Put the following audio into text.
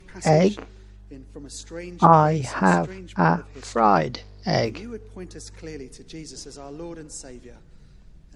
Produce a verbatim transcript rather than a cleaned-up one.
egg. I have a fried egg. You would point us clearly to Jesus as our Lord and Saviour.